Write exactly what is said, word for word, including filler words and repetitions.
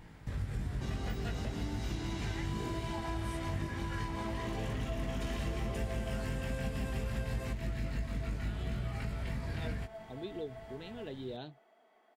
Không biết luôn, củ nén đó là gì ạ?